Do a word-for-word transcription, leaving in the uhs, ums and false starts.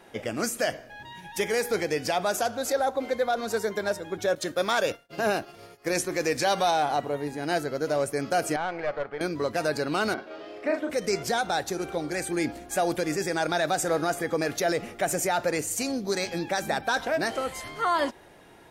E că nu stă. Ce crezi tu, că degeaba s-a dus el acum câteva luni să se întâlnească cu Churchill pe mare? Crezi tu că degeaba aprovizionează cu atâta ostentație Anglia torpilând blocada germană? Crezi tu că degeaba a cerut Congresului să autorizeze înarmarea vaselor noastre comerciale ca să se apere singure în caz de atac? Ce toți?